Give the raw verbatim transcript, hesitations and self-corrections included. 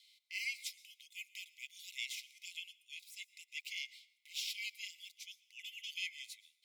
এই ছোট দোকানটার ব্যবহারে সুবিধাজনক ওয়েবসাইটটা দেখে বিস্ময়তে আমার চোখ বড় বড় হয়ে গিয়েছিল।